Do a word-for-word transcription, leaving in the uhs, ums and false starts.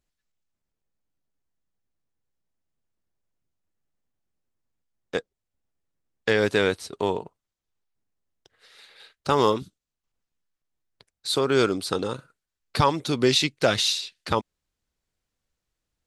E- evet evet o. Tamam. Soruyorum sana. Come to Beşiktaş.